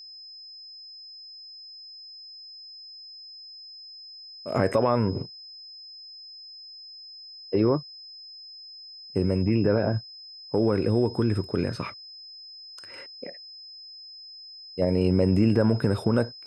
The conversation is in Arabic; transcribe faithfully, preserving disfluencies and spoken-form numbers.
هي طبعا. ايوه. المنديل ده بقى هو اللي هو كل في الكليه يا صاحبي. يعني المنديل ده ممكن اخونك